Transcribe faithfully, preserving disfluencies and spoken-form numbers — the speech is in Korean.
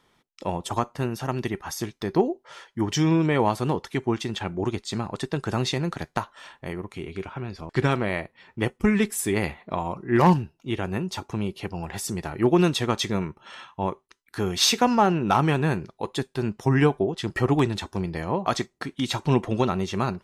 어, 저 같은 사람들이 봤을 때도 요즘에 와서는 어떻게 볼지는 잘 모르겠지만 어쨌든 그 당시에는 그랬다. 네, 이렇게 얘기를 하면서 그 다음에 넷플릭스에 어, 런이라는 작품이 개봉을 했습니다. 요거는 제가 지금 어, 그 시간만 나면은 어쨌든 보려고 지금 벼르고 있는 작품인데요. 아직 그 이 작품을 본 건 아니지만